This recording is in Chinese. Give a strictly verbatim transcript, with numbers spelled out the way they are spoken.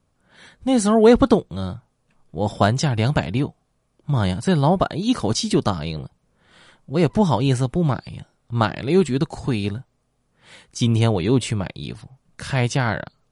那时候我也不懂啊，我还价两百六，妈呀，这老板一口气就答应了，我也不好意思不买呀，买了又觉得亏了。今天我又去买衣服，开价啊